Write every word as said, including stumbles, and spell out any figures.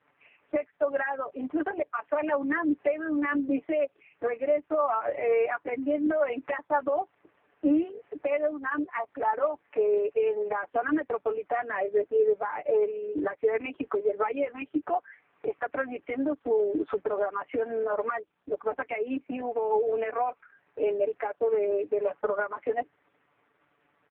sexto grado, incluso le pasó a la UNAM. T V UNAM dice, regreso eh, aprendiendo en casa dos, y T V UNAM aclaró que en la zona metropolitana, es decir, el, la Ciudad de México y el Valle de México, está transmitiendo su, su programación normal. Lo que pasa que ahí sí hubo un error en el caso de, de las programaciones